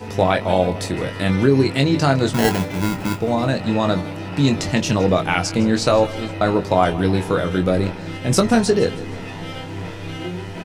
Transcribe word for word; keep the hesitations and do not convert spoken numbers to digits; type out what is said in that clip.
apply all to it. And really, anytime there's more than three people on it, you want to be intentional about asking yourself, is my reply really for everybody? And sometimes it is.